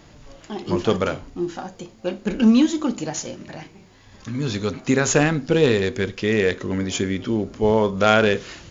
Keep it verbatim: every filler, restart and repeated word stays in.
Eh, molto infatti, bravo. Infatti, il musical tira sempre. Il musical tira sempre perché, ecco, come dicevi tu, può dare